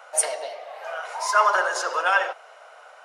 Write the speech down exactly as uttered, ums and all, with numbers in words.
Sebe. Samo da ne zaboravim.